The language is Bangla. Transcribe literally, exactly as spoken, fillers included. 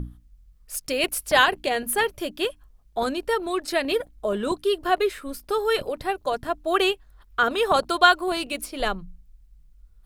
স্টেজ চার ক্যান্সার থেকে অনিতা মুরজানির অলৌকিকভাবে সুস্থ হয়ে ওঠার কথা পড়ে আমি হতবাক হয়ে গেছিলাম!